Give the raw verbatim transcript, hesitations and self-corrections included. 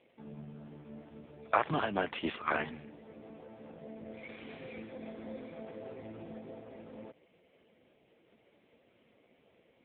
Atme einmal tief ein.